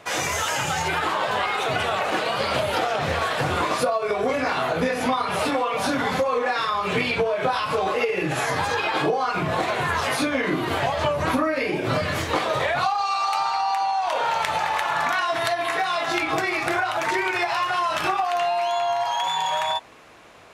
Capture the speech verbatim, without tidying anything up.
So the winner of this month's two on two Throwdown B-Boy Battle is one, two, three.